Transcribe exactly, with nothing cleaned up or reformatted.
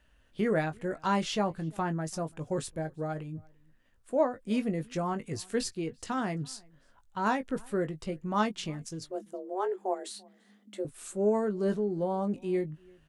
Hereafter I shall confine myself to horseback riding, for even if John is frisky at times, I prefer to take my chances with the one horse to four little long-eared